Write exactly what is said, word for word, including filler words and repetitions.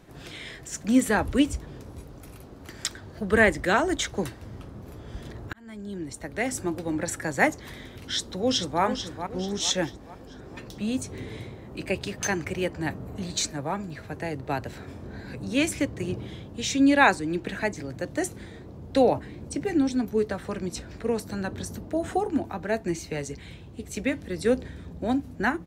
Не забыть убрать галочку анонимность. Тогда я смогу вам рассказать, что же вам лучше пить и каких конкретно лично вам не хватает БАДов. Если ты еще ни разу не проходил этот тест, то тебе нужно будет оформить просто-напросто по форму обратной связи. И к тебе придет он на